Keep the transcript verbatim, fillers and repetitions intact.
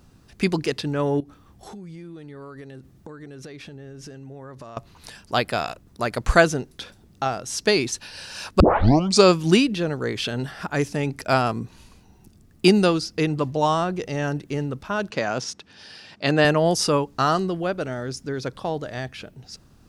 People get to know who you and your organi- organization is in more of a like a like a present uh, space. But in terms of lead generation, I think um, in those in the blog and in the podcast, and then also on the webinars, there's a call to action.